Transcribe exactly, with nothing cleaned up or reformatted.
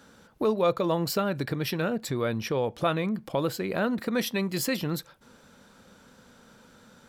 will work alongside the Commissioner to ensure planning, policy and commissioning decisions